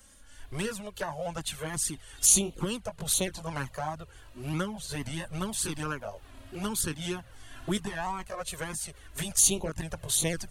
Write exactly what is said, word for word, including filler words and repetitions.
Mesmo que a Honda tivesse cinquenta por cento do mercado, não seria, não seria legal. Não seria. O ideal é que ela tivesse vinte e cinco a trinta por cento,